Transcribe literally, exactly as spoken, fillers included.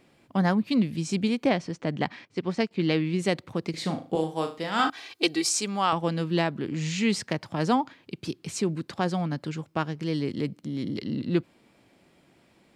On n'a aucune visibilité à ce stade-là. C'est pour ça que le visa de protection européen est de six mois renouvelable jusqu'à trois ans. Et puis, si au bout de trois ans, on n'a toujours pas réglé les, les, les, le